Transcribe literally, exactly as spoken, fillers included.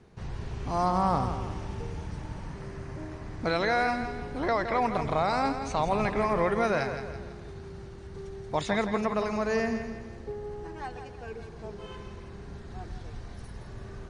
మరి ఎలాగా ఎలాగ ఎక్కడ ఉంటానరా? సామాన్లు ఎక్కడ ఉన్నా? రోడ్డు మీద వర్షం గడి పడినప్పుడు ఎలాగ మరి?